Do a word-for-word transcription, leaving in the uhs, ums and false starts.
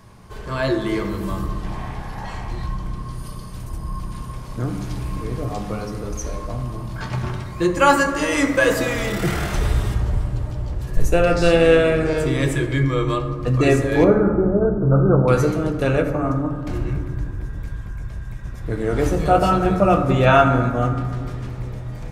Não é Leo, meu mano. Não? Vedo la buona Detrás de ti, imbécil! Esa era de... Sí, ese mismo, hermano. De Puerto, no, puede ser el teléfono, hermano. Yo creo que ese está también para las V M, hermano.